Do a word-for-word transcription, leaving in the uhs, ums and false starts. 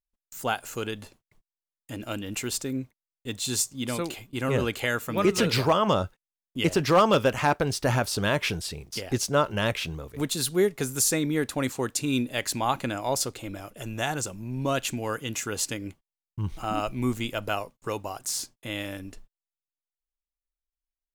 flat-footed and uninteresting. It's just you don't so, you don't yeah. really care from. It's the, a drama. Yeah. It's a drama that happens to have some action scenes. Yeah. It's not an action movie. Which is weird because the same year, twenty fourteen, Ex Machina also came out, and that is a much more interesting mm-hmm. uh, movie about robots and